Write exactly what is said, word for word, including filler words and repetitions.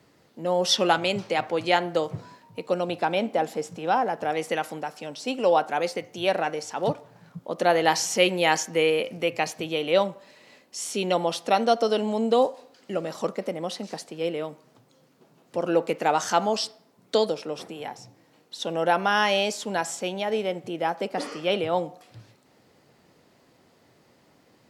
no solamente apoyando económicamente al festival a través de la Fundación Siglo o a través de Tierra de Sabor, otra de las señas de, de Castilla y León, sino mostrando a todo el mundo lo mejor que tenemos en Castilla y León, por lo que trabajamos todos los días. Sonorama es una seña de identidad de Castilla y León.